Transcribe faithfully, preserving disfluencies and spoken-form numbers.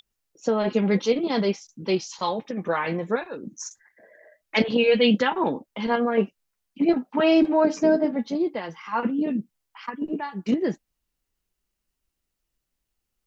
So like in Virginia, they they salt and brine the roads, and here they don't. And I'm like, you have way more snow than Virginia does. How do you how do you not do this?